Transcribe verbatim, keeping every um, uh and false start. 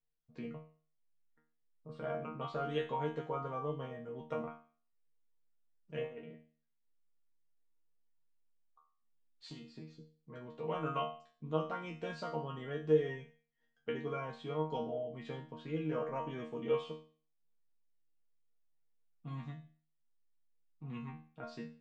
contigo. O sea, no, no sabría escogerte cuál de las dos me, me gusta más. Eh, sí, sí, sí, me gustó. Bueno, no, no tan intensa como a nivel de película de acción como Misión Imposible o Rápido y Furioso. Ujú, ujú, así.